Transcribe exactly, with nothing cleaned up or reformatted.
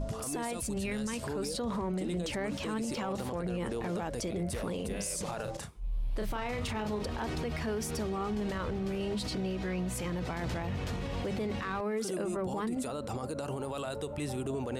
Sides near my coastal home in Ventura County, California, erupted in flames. The fire traveled up the coast along the mountain range to neighboring Santa Barbara. Within hours, over one